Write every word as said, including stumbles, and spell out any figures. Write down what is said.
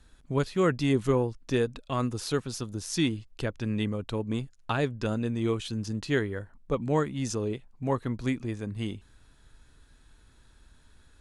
What your Dievol did on the surface of the sea, Captain Nemo told me, I've done in the ocean's interior, but more easily, more completely than he.